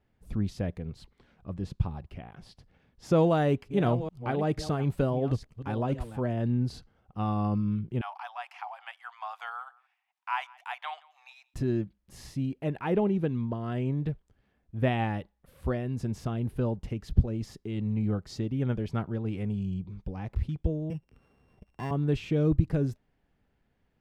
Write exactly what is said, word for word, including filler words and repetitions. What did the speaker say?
three seconds of this podcast. So, like, you yeah, know, well, I like Seinfeld. I like Friends. Um, you know, I like How I Met Your Mother. I I don't need to see, and I don't even mind that Friends and Seinfeld takes place in New York City, and that there's not really any black people on the show, because